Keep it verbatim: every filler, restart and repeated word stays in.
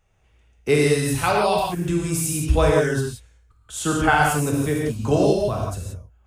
is how often do we see players surpassing the fifty goal plateau?